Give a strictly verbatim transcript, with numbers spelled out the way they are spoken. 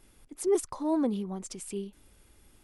It's Miss Coleman he wants to see.